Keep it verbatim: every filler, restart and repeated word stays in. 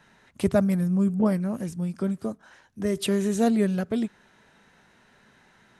que también es muy bueno, es muy icónico. De hecho, ese salió en la película